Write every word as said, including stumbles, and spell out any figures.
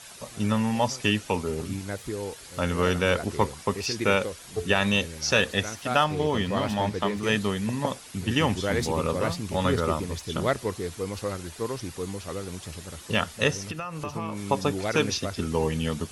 İnanılmaz keyif alıyorum. Hani böyle ufak ufak işte yani şey eskiden bu oyunu Mount and Blade oyununu biliyor musun bu arada? Ona göre anlatacağım. Yani eskiden daha pataküte bir şekilde oynuyorduk